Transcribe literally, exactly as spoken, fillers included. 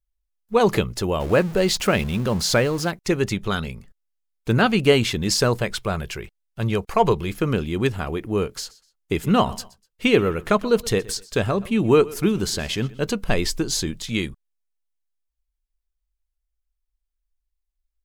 Welcome to our web-based training on sales activity planning. The navigation is self-explanatory, and you're probably familiar with how it works. If not, here are a couple of tips to help you work through the session at a pace that suits you.